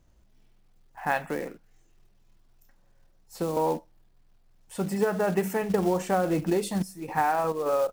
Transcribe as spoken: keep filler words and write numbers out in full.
handrail. So, so these are the different OSHA regulations we have uh,